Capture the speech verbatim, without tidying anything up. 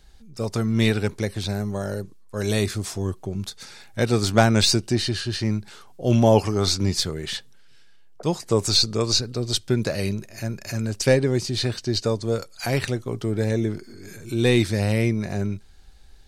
dat er meerdere plekken zijn waar, waar leven voorkomt. Hè, dat is bijna statistisch gezien onmogelijk als het niet zo is. Toch? Dat is, dat is, dat is punt één. En, en het tweede wat je zegt is dat we eigenlijk ook door de hele leven heen en